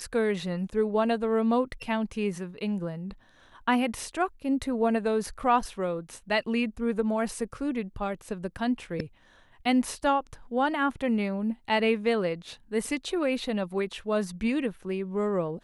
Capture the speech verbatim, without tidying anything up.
excursion through one of the remote counties of England, I had struck into one of those crossroads that lead through the more secluded parts of the country, and stopped one afternoon at a village, the situation of which was beautifully rural